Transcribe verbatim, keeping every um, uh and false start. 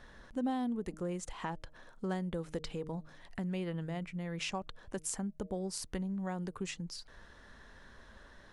The man with the glazed hat leaned over the table and made an imaginary shot that sent the ball spinning round the cushions.